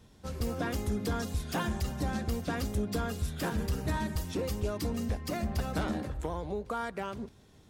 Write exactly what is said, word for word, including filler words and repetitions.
Time to dance, time to dance, shake your bunda, from Mukadam.